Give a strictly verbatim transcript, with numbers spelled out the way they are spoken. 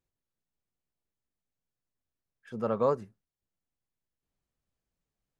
مش الدرجة دي.